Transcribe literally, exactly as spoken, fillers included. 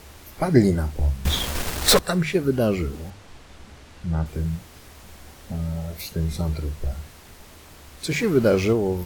wpadli na pomysł, co tam się wydarzyło na tym, w tym Saint-Tropez. Co się wydarzyło